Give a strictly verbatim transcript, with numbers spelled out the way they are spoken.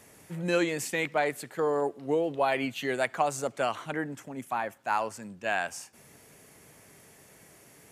Million snake bites occur worldwide each year. That causes up to one hundred twenty-five thousand deaths.